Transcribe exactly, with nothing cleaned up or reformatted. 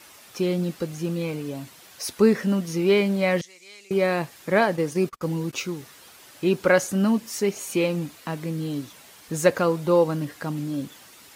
Тени подземелья, вспыхнут звенья ожерелья, рады зыбкому лучу, и проснутся семь огней, заколдованных камней.